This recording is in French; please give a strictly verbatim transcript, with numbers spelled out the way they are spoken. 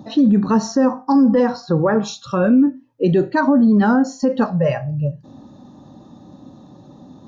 Fille du brasseur Anders Wahlström et de Carolina Zetterberg.